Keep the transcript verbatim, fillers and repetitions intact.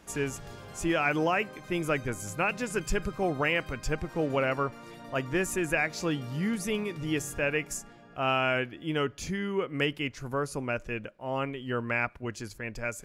See, I like things like this. It's not just a typical ramp, a typical whatever. Like, this is actually using the aesthetics, uh, you know, to make a traversal method on your map, which is fantastic.